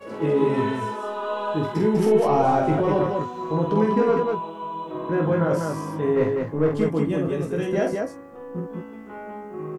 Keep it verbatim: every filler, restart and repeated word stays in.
eh, el triunfo a Ecuador. Como tú mencionas, buenas, eh, un equipo lleno de estrellas.